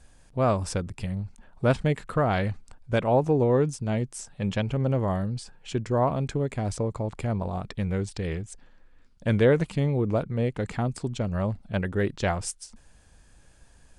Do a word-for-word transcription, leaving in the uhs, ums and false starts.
Well, said the king, let make a cry, that all the lords, knights, and gentlemen of arms should draw unto a castle called Camelot in those days, and there the king would let make a council general and a great jousts.